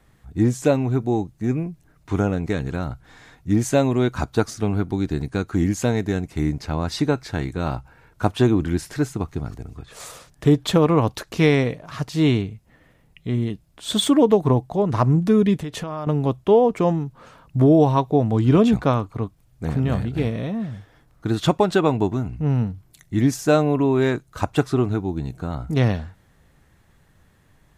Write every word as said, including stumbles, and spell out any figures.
일상 회복은 불안한 게 아니라 일상으로의 갑작스러운 회복이 되니까 그 일상에 대한 개인차와 시각 차이가 갑자기 우리를 스트레스 받게 만드는 거죠. 대처를 어떻게 하지, 이 스스로도 그렇고 남들이 대처하는 것도 좀 모호하고 뭐 이러니까 그렇죠. 그렇군요. 네네네. 이게. 그래서 첫 번째 방법은 음. 일상으로의 갑작스러운 회복이니까 예.